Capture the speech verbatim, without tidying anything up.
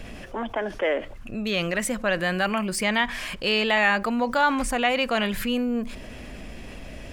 ¿Cómo están ustedes? Bien, gracias por atendernos, Luciana. Eh, la convocábamos al aire con el fin